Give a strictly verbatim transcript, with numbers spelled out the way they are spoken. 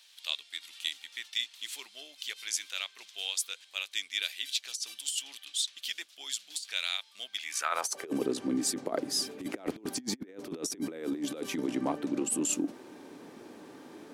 O deputado Pedro Kemp, P T, informou que apresentará proposta para atender a reivindicação dos surdos e que depois buscará mobilizar as câmaras municipais. Ricardo Ortiz, direto da Assembleia Legislativa de Mato Grosso do Sul.